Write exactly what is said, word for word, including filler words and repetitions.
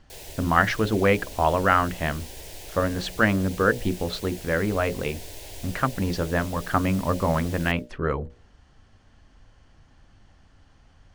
The marsh was awake all around him, for in the spring the bird people sleep very lightly, and companies of them were coming or going the night through.